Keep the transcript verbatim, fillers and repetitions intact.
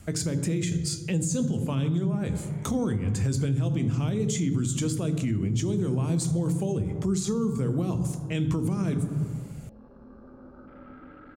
expectations, and simplifying your life. Corient has been helping high achievers just like you enjoy their lives more fully, preserve their wealth, and provide